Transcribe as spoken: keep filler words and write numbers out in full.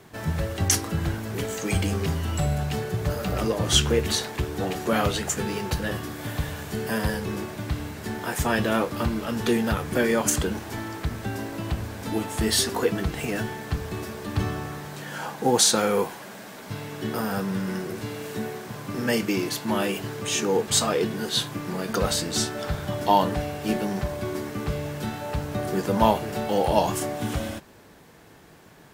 with reading uh, a lot of scripts or browsing through the internet, and I find out I'm, I'm doing that very often with this equipment here. Also, um, maybe it's my short-sightedness with my glasses on, even with them on or off.